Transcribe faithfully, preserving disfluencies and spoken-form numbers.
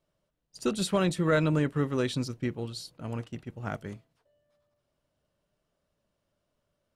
Still just wanting to randomly improve relations with people. Just I want to keep people happy.